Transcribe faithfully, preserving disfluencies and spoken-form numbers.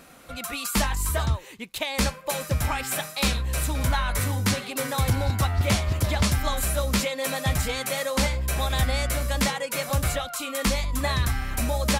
비쌌어 You can't afford the price I am Too loud, too big이면 너의 문 밖에 Young flow so genuine 난 제대로 해 뻔한 애들과 다르게 번쩍 튀는 애 나 뭐다